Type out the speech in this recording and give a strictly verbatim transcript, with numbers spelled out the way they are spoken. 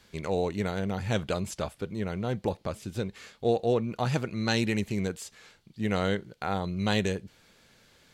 or, you know, and I have done stuff, but, you know, no blockbusters, and or, or I haven't made anything that's, you know, um, made it